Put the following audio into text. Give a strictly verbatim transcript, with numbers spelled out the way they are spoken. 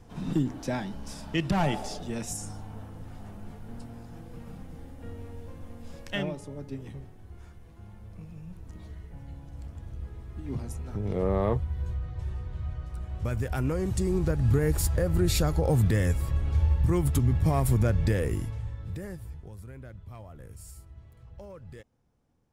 He died. He died. Yes. And I was watching him. You has not. Yeah. But the anointing that breaks every shackle of death proved to be powerful that day. Death was rendered powerless. All death